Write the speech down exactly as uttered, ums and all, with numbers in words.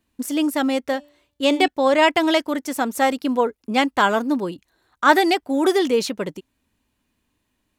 Counselling സമയത്ത് എൻറെ പോരാട്ടങ്ങളെക്കുറിച്ച് സംസാരിക്കുമ്പോൾ ഞാൻ തളർന്നുപോയി, അത് എന്നെ കൂടുതൽ ദേഷ്യപ്പെടുത്തി.